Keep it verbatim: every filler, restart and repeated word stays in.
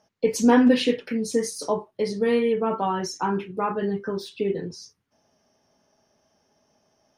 Its membership consists of Israeli rabbis and rabbinical students.